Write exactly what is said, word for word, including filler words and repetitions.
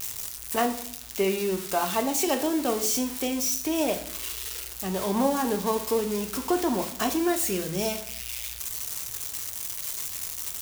なんていうか話がどんどん進展してあの思わぬ方向に行くこともありますよね。